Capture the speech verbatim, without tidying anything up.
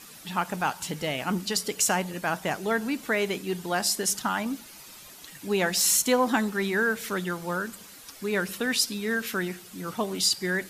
talk about today. I'm just excited about that. Lord, we pray that you'd bless this time. We are still hungrier for your word. We are thirstier for your, your Holy Spirit.